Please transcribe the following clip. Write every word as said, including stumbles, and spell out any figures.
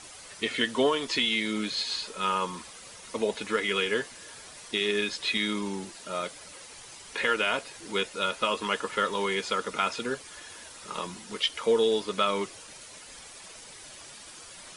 if you're going to use um, a voltage regulator, is to uh, pair that with a thousand microfarad low A S R capacitor, um, which totals about